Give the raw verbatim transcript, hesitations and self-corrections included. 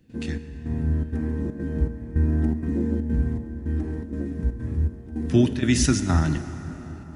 Putevi saznanja.